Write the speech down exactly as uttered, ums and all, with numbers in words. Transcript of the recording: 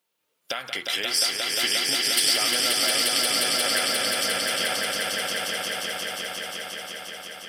Danke, Chris, für die gute Zusammenarbeit.